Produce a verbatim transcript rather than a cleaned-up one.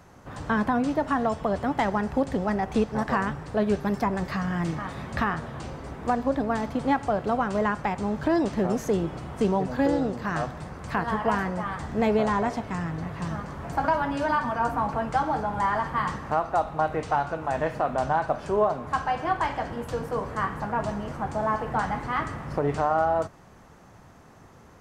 ทางพิพิธภัณฑ์เราเปิดตั้งแต่วันพุธถึงวันอาทิตย์นะคะเราหยุดวันจันทร์อังคารค่ะวันพุธถึงวันอาทิตย์เนี่ยเปิดระหว่างเวลาแปดโมงครึ่งถึงสี่โมงครึ่งค่ะค่ะทุกวันในเวลาราชการนะคะสำหรับวันนี้เวลาของเราสองคนก็หมดลงแล้วล่ะค่ะครับกลับมาติดตามกันใหม่ในสัปดาห์หน้ากับช่วงขับไปเที่ยวไปกับอีซูซูค่ะสำหรับวันนี้ขอตัวลาไปก่อนนะคะสวัสดีครับ